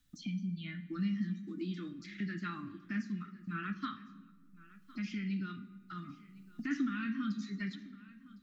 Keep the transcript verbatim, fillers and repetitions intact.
前几年国内很火的一种吃的叫甘肃麻麻辣烫，但是那个嗯，甘肃麻辣烫就是在